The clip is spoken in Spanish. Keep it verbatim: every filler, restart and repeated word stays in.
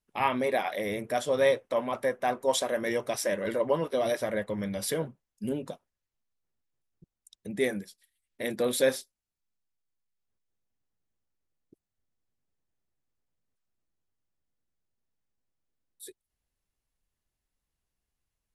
Ah, mira, eh, en caso de tómate tal cosa, remedio casero, el robot no te va a dar esa recomendación, nunca, ¿entiendes? Entonces, sí,